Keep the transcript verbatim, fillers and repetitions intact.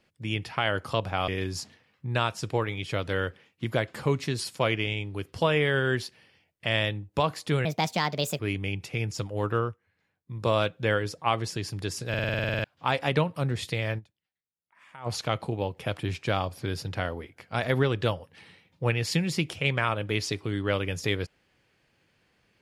the entire clubhouse is not supporting each other. You've got coaches fighting with players, and Buck's doing his best job to basically maintain some order, but there is obviously some dis- uh, I, I don't understand how Scott Coolbaugh kept his job through this entire week. I, I really don't. When as soon as he came out and basically railed against Davis,